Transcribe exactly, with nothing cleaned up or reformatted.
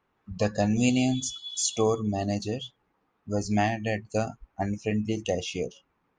The convenience store manager was mad at the unfriendly cashier.